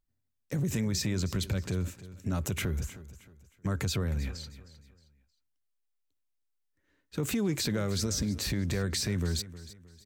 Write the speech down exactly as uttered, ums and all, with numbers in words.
Everything we see is a perspective, not the truth. Marcus Aurelius. So a few weeks ago, I was listening to Derek Sabers,